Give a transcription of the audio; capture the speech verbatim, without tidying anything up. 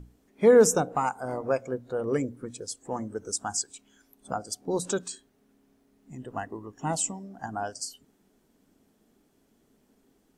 Here is that uh, Wakelet uh, link which is flowing with this message. So I'll just post it into my Google Classroom, and I'll just